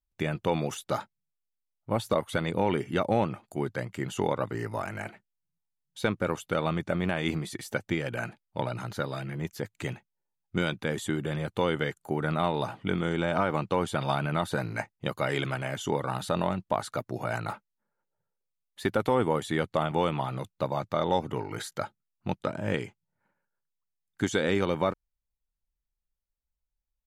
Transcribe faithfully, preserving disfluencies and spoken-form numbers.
Tien Tomusta. Vastaukseni oli ja on kuitenkin suoraviivainen. Sen perusteella, mitä minä ihmisistä tiedän, olenhan sellainen itsekin. Myönteisyyden ja toiveikkuuden alla lymyilee aivan toisenlainen asenne, joka ilmenee suoraan sanoen paskapuheena. Sitä toivoisi jotain voimaannuttavaa tai lohdullista, mutta ei. Kyse ei ole var...